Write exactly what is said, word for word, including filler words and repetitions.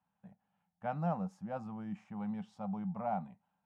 канала, связывающего между собой браны,